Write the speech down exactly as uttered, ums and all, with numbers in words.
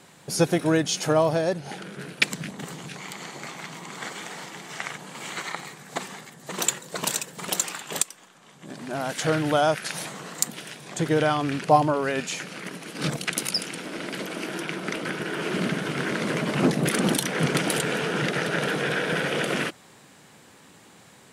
Pacific Ridge Trailhead. And, uh, turn left to go down Bomber Ridge.